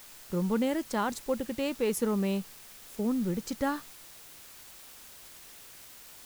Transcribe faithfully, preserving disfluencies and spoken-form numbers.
ரொம்ப நேரம் சார்ஜ் போட்டுக்கிட்டே பேசுறோமே, போன் வெடிச்சிட்டா?